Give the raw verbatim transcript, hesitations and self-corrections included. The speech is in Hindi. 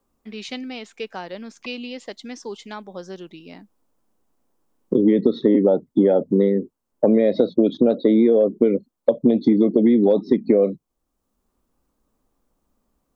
कंडीशन में इसके कारण, उसके लिए सच में सोचना बहुत जरूरी है। तो ये तो सही बात की आपने, हमें ऐसा सोचना चाहिए और फिर अपनी चीजों को भी बहुत सिक्योर